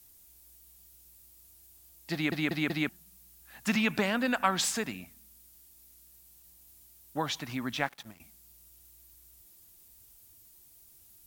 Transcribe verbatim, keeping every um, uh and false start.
Did he, did he, did he, did he, did he abandon our city? Worse, did he reject me?